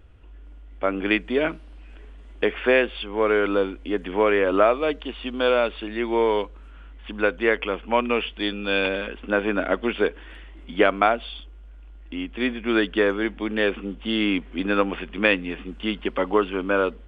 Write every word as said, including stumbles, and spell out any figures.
Παγκρίτια, εχθές για τη Βόρεια Ελλάδα και σήμερα σε λίγο στην πλατεία Κλαθμόνος στην, στην Αθήνα. Ακούστε, για μας η τρίτη του Δεκέμβρη, που είναι εθνική, είναι νομοθετημένη εθνική και παγκόσμια μέρα